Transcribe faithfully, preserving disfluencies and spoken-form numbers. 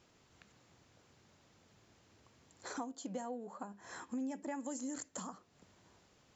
а у тебя ухо у меня прям возле рта